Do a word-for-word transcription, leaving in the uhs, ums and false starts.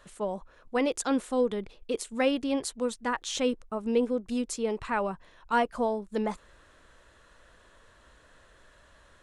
For, when it unfolded, its radiance was that shape of mingled beauty and power I call the method.